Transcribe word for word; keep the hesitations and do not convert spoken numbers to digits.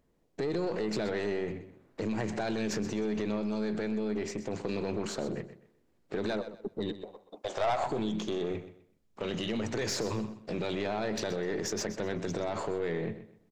Pero, eh, claro, eh, es más estable en el sentido de que no, no dependo de que exista un fondo concursable. Pero claro, el, el trabajo con el, que, con el que yo me estreso, en realidad, eh, claro, es exactamente el trabajo de,